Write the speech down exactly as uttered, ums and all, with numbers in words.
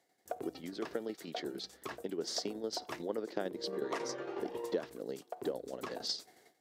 with user-friendly features into a seamless, one-of-a-kind experience that you definitely don't want to miss.